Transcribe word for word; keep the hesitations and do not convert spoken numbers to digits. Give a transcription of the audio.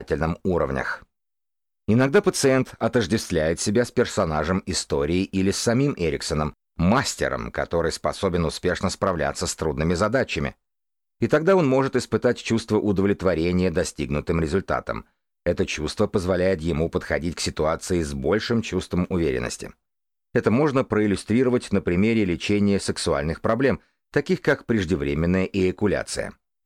уровнях. Иногда пациент отождествляет себя с персонажем истории или с самим Эриксоном, мастером, который способен успешно справляться с трудными задачами. И тогда он может испытать чувство удовлетворения достигнутым результатом. Это чувство позволяет ему подходить к ситуации с большим чувством уверенности. Это можно проиллюстрировать на примере лечения сексуальных проблем, таких как преждевременная эякуляция.